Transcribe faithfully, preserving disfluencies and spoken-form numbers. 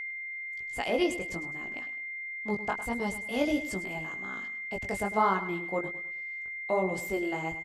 Sä edistit sun unelmia, mutta sä myös elit sun elämää, etkä sä vaan niin kun ollut silleen, että